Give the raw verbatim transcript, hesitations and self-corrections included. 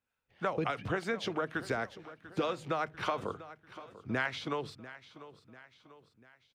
No, but, uh, Presidential Records Act does not cover nationals.